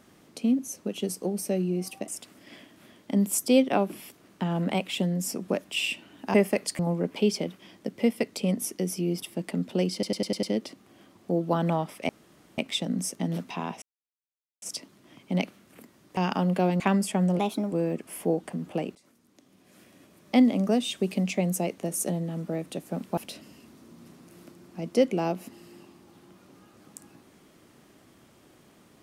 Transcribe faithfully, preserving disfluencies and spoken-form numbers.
tense, which is also used fast. Instead of um, actions which are perfect or repeated, the perfect tense is used for completed or one-off actions in the past, and it uh, ongoing comes from the Latin word for complete. In English, we can translate this in a number of different ways. I did love